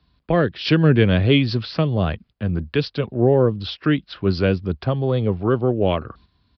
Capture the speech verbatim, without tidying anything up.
Park shimmered in a haze of sunlight, and the distant roar of the streets was as the tumbling of river water.